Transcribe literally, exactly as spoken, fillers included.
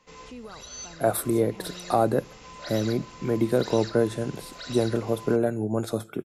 Affiliates are the Hamid Medical Corporation's General Hospital and Women's Hospital.